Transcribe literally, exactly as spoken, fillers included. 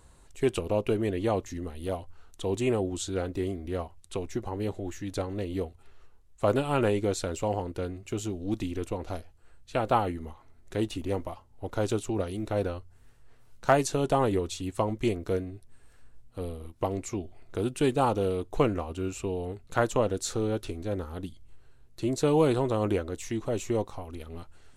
却走到对面的药局买药，走进了五十岚点饮料，走去旁边胡须章内用，反正按了一个闪双黄灯，就是无敌的状态。下大雨嘛，可以体谅吧，我开车出来应该的。开车当然有其方便跟呃帮助，可是最大的困扰就是说，开出来的车要停在哪里？停车位通常有两个区块需要考量啊，